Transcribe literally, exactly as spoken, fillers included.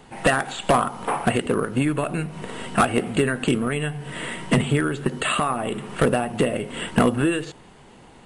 that spot. I hit the review button. I hit Dinner Key Marina. And here is the tide for that day. Now this